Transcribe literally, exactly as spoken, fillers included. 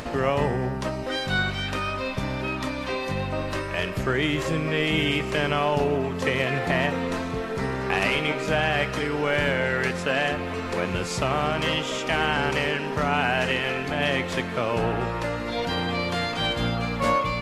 grow, and freezing neath an old tin hat ain't exactly where it's at when the sun is shining bright in Mexico.